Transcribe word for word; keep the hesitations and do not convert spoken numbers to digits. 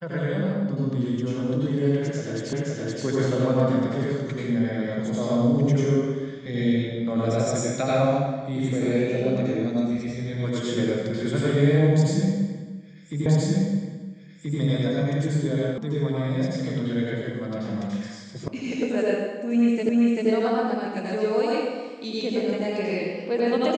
carrera donde yo no tuviera que estar expuesto a las matemáticas porque me había costado mucho, eh, no las aceptaba y fue de las materias más difíciles en el bachillerato. Entonces yo salí de once y comencé inmediatamente a estudiar de humanidades que no tuviera que ver con matemáticas. O sea, tú viniste, tú viniste no matemáticas, yo voy y que no tenga que ver. Pues no te